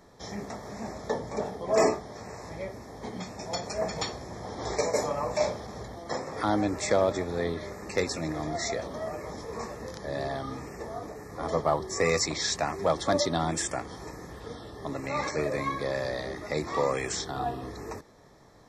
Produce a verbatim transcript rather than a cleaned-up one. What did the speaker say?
I'm in charge of the catering on the ship. Um, I have about thirty staff, well, twenty-nine staff under me, including uh, eight boys and